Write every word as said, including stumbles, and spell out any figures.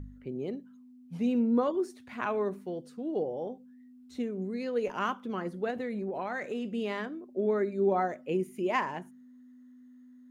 opinion, the most powerful tool to really optimize whether you are A B M or you are A C S